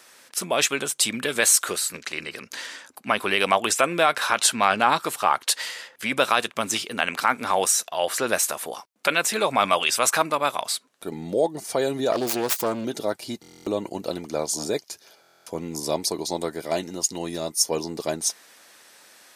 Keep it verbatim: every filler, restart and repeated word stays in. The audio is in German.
Zum Beispiel das Team der Westküstenkliniken. Mein Kollege Maurice Dannenberg hat mal nachgefragt, wie bereitet man sich in einem Krankenhaus auf Silvester vor? Dann erzähl doch mal, Maurice, was kam dabei raus? Morgen feiern wir alle Silvester mit Raketenböllern und einem Glas Sekt. Von Samstag auf Sonntag rein in das neue Jahr zweitausenddreiundzwanzig.